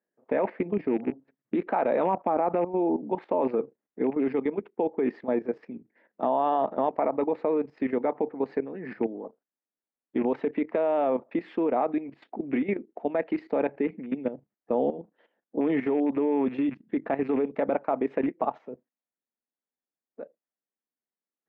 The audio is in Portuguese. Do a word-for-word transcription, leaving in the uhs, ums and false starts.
até o fim do jogo. E, cara, é uma parada gostosa. Eu, eu joguei muito pouco esse, mas assim, é uma, é uma parada gostosa de se jogar porque você não enjoa. E você fica fissurado em descobrir como é que a história termina. Então, o enjoo do, de ficar resolvendo quebra-cabeça ali passa.